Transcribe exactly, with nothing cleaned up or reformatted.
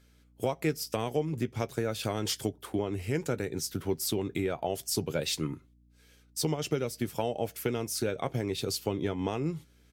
Rock geht es darum, die patriarchalen Strukturen hinter der Institution Ehe aufzubrechen. Zum Beispiel, dass die Frau oft finanziell abhängig ist von ihrem Mann,